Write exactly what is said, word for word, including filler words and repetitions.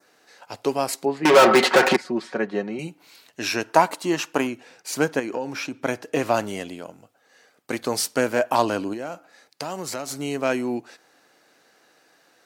A to vás pozývam byť taký sústredený, že taktiež pri svätej omši pred evanjeliom, pri tom speve Aleluja, tam zaznievajú